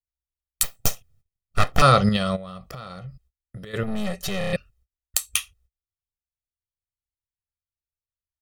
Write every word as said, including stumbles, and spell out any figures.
Apar nyawa apar, biro mia achiel.